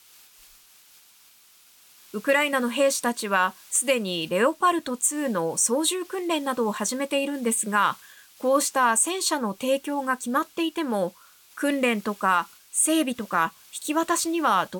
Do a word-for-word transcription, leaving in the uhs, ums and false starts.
ウクライナの兵士たちはすでにレオパルトツーの操縦訓練などを始めているんですが、こうした戦車の提供が決まっていても、訓練とか整備とか引き渡しにはど